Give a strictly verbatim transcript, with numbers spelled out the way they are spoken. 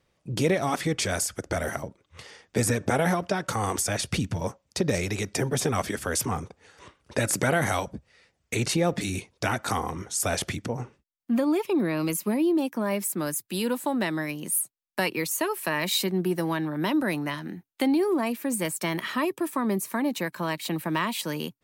Get it off your chest with BetterHelp. Visit betterhelp.com slash people today to get ten percent off your first month. That's BetterHelp, H-E-L-P dot com slash people. The living room is where you make life's most beautiful memories. But your sofa shouldn't be the one remembering them. The new life-resistant, high-performance furniture collection from Ashley